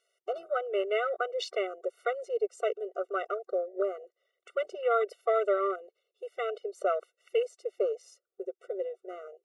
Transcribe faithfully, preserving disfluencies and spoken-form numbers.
Anyone may now understand the frenzied excitement of my uncle when, twenty yards farther on, he found himself face to face with a primitive man.